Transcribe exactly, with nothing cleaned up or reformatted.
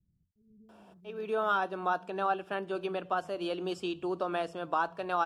इस वीडियो में आज हम बात करने वाले फ्रेंड जो कि मेरे पास है Realme सी टू। तो मैं इसमें बात करने वाला